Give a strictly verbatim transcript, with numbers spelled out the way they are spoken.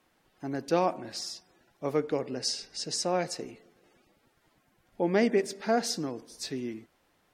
and the darkness of a godless society. Or maybe it's personal to you.